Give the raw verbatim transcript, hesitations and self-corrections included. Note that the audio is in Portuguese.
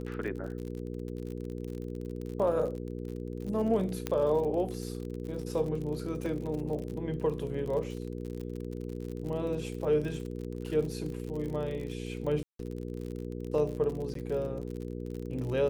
preferida? Pá, não muito, pá, ouve-se, conheço algumas músicas, até não, não, não me importa ouvir, gosto. Mas pá, eu desde pequeno sempre fui mais, mais voltado para música inglesa,